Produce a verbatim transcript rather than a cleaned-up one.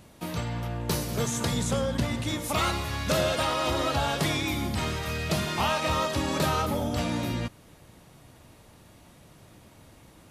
Je suis celui qui frappe dedans la vie à grand coup d'amour.